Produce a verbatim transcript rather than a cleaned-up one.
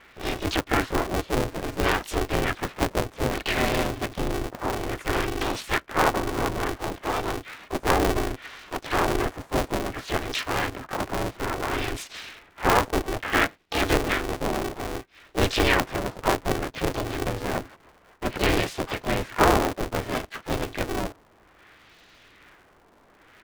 I think your personal issue is not something that's restricted to the area of the game. Um, it's not a no set problem or a one-hole problem. It's not even a problem that's associated with a certain tribe or corporation or alliance. How often do you have ever not within reaching out to the spoken or treating members of the various secret ways? How often was that completely good?